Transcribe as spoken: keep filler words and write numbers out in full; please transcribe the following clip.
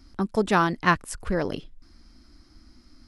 Uncle John acts queerly.